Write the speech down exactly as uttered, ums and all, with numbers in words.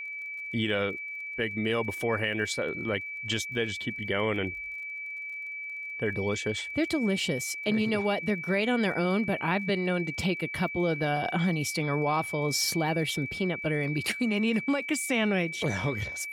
eat a big meal beforehand or so, like just they just keep you going, and they're delicious. They're delicious. And you know what? They're great on their own, but I've been known to take a couple of the Honey Stinger waffles, slather some peanut butter in between, and eat them like a sandwich. Oh, yes.